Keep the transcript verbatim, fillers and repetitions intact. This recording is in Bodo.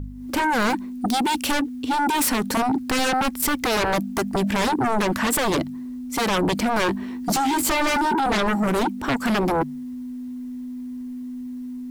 बिथाङा गिबि खेब हिन्दी सावथुन कयामत से कयामत तकनिफ्राय मुंदांखा जायो, जेराव बिथाङा जुहि चावलानि बिमा महरै फाव खालामदोंमोन।